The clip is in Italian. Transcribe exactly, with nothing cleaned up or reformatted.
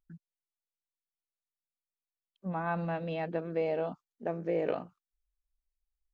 Mamma mia, davvero, davvero.